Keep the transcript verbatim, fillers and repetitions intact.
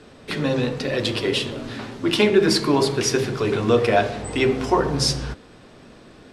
Commitment to education. We came to the school specifically to look at the importance